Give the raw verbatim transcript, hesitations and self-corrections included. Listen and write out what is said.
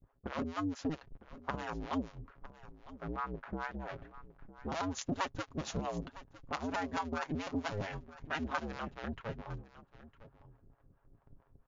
Announcement. I am Monk, the man cried out. Whilst I took the sword, I would I go back the other way, and had not met with one.